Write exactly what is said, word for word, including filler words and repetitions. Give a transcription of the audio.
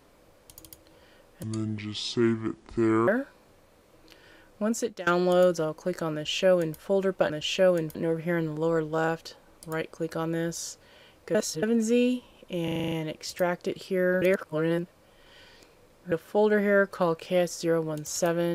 And then just save it there. Once it downloads, I'll click on the Show in Folder button, the Show in, and over here in the lower left, right click on this, go to seven Z and extract it here. The folder here called K S zero one seven.